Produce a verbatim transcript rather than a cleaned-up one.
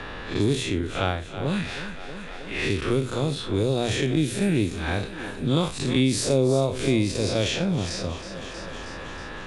Would you reply, why? Because, Will, I should be very glad not to be so well pleased as I show myself.